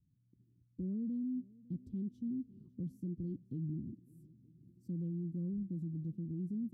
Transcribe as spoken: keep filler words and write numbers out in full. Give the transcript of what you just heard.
boredom, attention, or simply ignorance. So there you go. Those are the different reasons.